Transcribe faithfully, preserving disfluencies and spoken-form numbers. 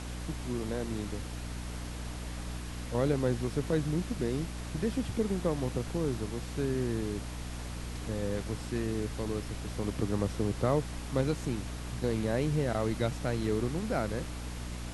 futuro, né, amiga? Olha, mas você faz muito bem. E deixa eu te perguntar uma outra coisa. Você, é, você falou essa questão da programação e tal, mas assim, ganhar em real e gastar em euro não dá, né?